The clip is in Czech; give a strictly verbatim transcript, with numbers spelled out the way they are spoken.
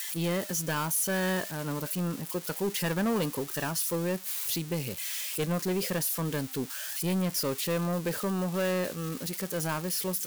je, zdá se, nebo takovým, jako takovou červenou linkou, která spojuje příběhy jednotlivých respondentů. Je něco, čemu bychom mohli říkat závislost